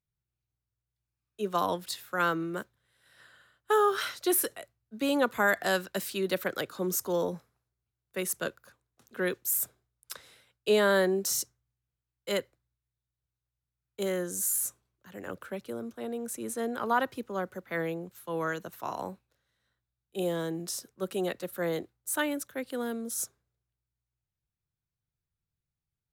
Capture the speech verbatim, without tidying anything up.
evolved from, oh, just being a part of a few different like homeschool Facebook groups. And it is, I don't know, curriculum planning season. A lot of people are preparing for the fall and looking at different science curriculums,